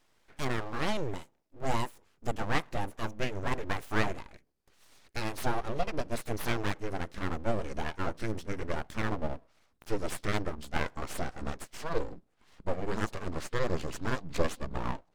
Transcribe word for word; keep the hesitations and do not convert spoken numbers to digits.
in alignment with the directive of being ready by Friday. And so a little bit this can sound like even accountability, that our teams need to be accountable to the standards that are set, and that's true. But what we have to understand is it's not just about